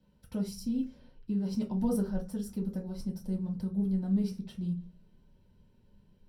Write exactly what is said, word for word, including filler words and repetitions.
i właśnie obozy harcerskie, bo tak właśnie tutaj mam to głównie na myśli, czyli